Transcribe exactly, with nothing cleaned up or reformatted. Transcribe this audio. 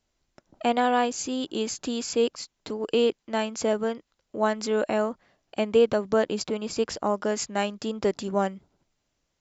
N R I C is T six two eight nine seven one zero L and date of birth is twenty six August nineteen thirty one